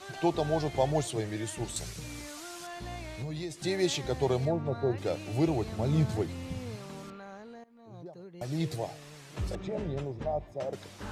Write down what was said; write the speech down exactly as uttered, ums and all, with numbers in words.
Кто-то может помочь своими ресурсами. Но есть те вещи, которые можно только вырвать молитвой. Молитва. Зачем мне нужна церковь?